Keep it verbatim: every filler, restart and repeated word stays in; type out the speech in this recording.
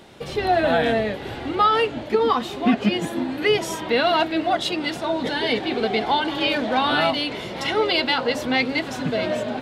My gosh, what is this, Bill? I've been watching this all day. People have been on here riding. Tell me about this magnificent beast.